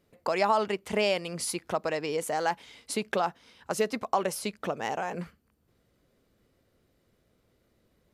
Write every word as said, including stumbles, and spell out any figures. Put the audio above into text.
Jag har aldrig träningscykla på det viset. Eller cykla. Alltså jag typ aldrig cykla mer än